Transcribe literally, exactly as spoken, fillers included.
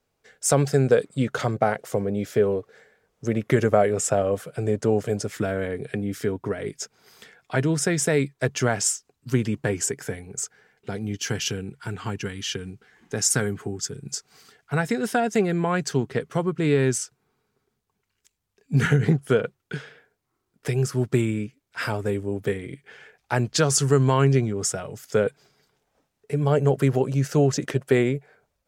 something that you come back from and you feel really good about yourself and the endorphins are flowing and you feel great. I'd also say address really basic things like nutrition and hydration. They're so important. And I think the third thing in my toolkit probably is knowing that things will be how they will be, and just reminding yourself that it might not be what you thought it could be,